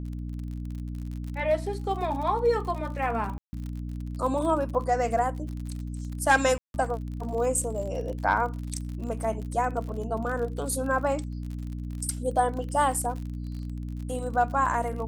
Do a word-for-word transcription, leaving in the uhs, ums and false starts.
Pero eso es como hobby o como trabajo. Como hobby porque es de gratis. O sea, me gusta como eso de, de estar mecaniqueando, poniendo mano. Entonces una vez yo estaba en mi casa y mi papá arregló